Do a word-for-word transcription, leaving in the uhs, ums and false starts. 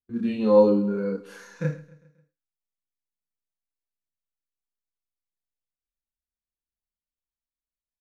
Bir dünya olabilir, evet.